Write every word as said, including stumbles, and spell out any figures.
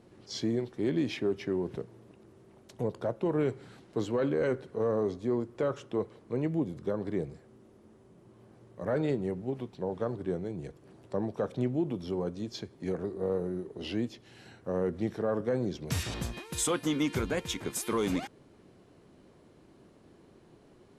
цинка или еще чего-то, вот, которые позволяют э, сделать так, что ну, не будет гангрены. Ранения будут, но гангрены нет. Потому как не будут заводиться и э, жить э, микроорганизмы. Сотни микродатчиков, встроенных